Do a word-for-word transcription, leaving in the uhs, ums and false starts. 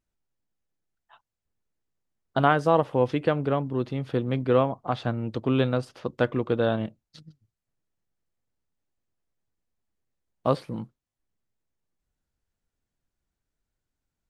انا عايز اعرف هو في كام جرام بروتين في المية جرام عشان كل الناس تف- تاكله كده يعني. اصلا.